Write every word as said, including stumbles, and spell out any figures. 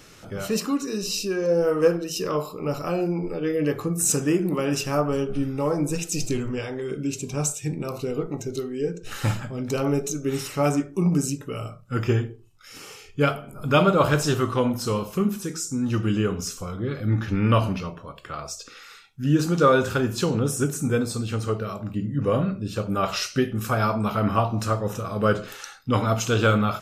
Ja. Finde ich gut. Ich äh, werde dich auch nach allen Regeln der Kunst zerlegen, weil ich habe die neunundsechzig, die du mir angedichtet hast, hinten auf der Rücken tätowiert. Und damit bin ich quasi unbesiegbar. Okay. Ja, damit auch herzlich willkommen zur fünfzigsten Jubiläumsfolge im Knochenjob-Podcast. Wie es mittlerweile Tradition ist, sitzen Dennis und ich uns heute Abend gegenüber. Ich habe nach spätem Feierabend, nach einem harten Tag auf der Arbeit, noch einen Abstecher nach